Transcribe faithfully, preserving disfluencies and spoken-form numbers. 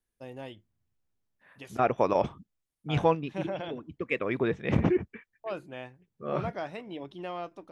題ないです。なるほど。日本に、はい、日本に行っとけということですね。そうですね。なんか変に沖縄とか